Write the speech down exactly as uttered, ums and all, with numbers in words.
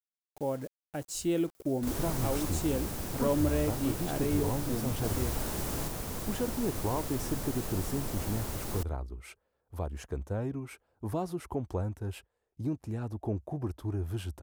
kod achiel kuom auchiel romre gi ariyo kuom adek. O jardim atual tem cerca de trezentos metros quadrados, vários canteiros, vasos com plantas e um telhado com cobertura vegetal.